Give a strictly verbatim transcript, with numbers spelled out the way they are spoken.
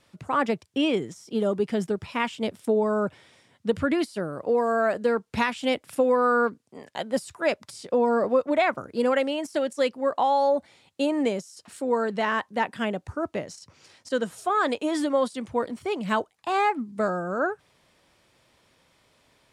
project is, you know, because they're passionate for the producer or they're passionate for the script or wh- whatever, you know what I mean? So it's like we're all in this for that that kind of purpose. So the fun is the most important thing. However,